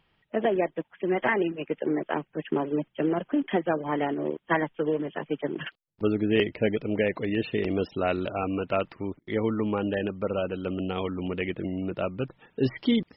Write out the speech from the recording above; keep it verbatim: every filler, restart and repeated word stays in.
ከዛ ያደኩ ስመጣ እኔም የግጥም መጽሐፎች ማግኘት ጀመርኩኝ። ከዛ በኋላ ነው ሳላስበው መጽሐፍ የጀመርኩት። ብዙ ጊዜ ከግጥም ጋር የቆየሽ ይመስላል አመጣጡ። የሁሉም አንድ አይነት በር አይደለምና ሁሉም ወደ ግጥም የሚመጣበት። እስኪ